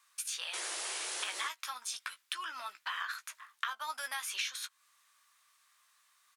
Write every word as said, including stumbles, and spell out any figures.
Elle attendit que tout le monde parte, abandonna ses chaussons